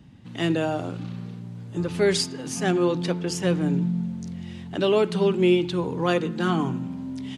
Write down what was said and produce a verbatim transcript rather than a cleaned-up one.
And uh, in the first Samuel chapter seven, and the Lord told me to write it down.